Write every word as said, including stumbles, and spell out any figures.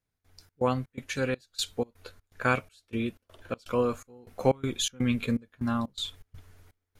One picturesque spot, Carp Street, has colorful koi swimming in the canals.